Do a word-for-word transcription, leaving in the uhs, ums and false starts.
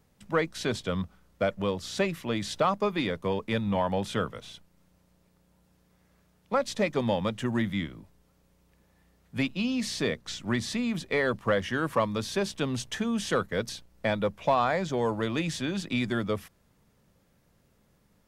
brake system that will safely stop a vehicle in normal service. Let's take a moment to review. The E six receives air pressure from the system's two circuits and applies or releases either the